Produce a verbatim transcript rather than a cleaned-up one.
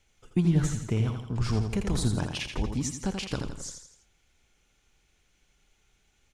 universitaires ont joué quatorze matchs pour dix touchdowns.